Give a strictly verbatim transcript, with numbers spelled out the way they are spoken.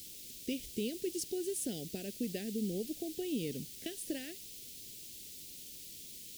ter tempo e disposição para cuidar do novo companheiro, castrar